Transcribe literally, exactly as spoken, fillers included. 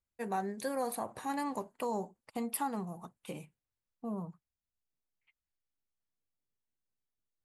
만들어서 파는 것도 괜찮은 것 같아. 어.